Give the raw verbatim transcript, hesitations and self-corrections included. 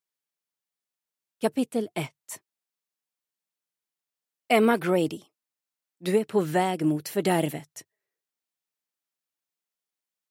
Kapitel ett. Emma Grady, du är på väg mot fördärvet.